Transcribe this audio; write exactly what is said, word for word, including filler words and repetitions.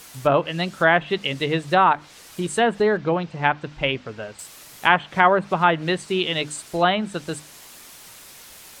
boat and then crash it into his dock. He says they are going to have to pay for this. Ash cowers behind Misty and explains that this